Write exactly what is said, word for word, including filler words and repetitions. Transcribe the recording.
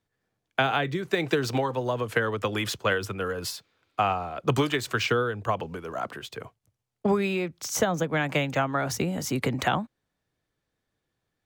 Uh, I do think there's more of a love affair with the Leafs players than there is uh, the Blue Jays for sure, and probably the Raptors too. We sounds like we're not getting John Morosi, as you can tell.